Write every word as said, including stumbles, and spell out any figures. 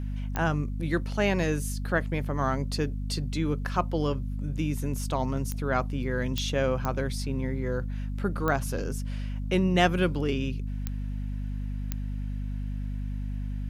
Um, your plan is, correct me if I'm wrong, to, to do a couple of these installments throughout the year and show how their senior year progresses. Inevitably,